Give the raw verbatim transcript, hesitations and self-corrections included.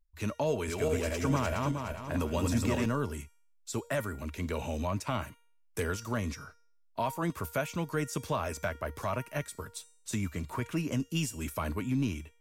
can always go the extra mile, and the ones who get in early so everyone can go home on time. There's Grainger, offering professional-grade supplies backed by product experts so you can quickly and easily find what you need.